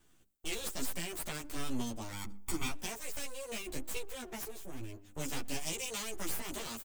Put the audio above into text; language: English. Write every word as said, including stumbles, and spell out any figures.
Use the Stamps dot com mobile app to have everything you need to keep your business running with up to eighty-nine percent off